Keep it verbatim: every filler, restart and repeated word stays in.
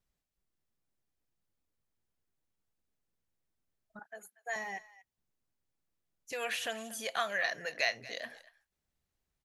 哇塞，就生机盎然的感觉。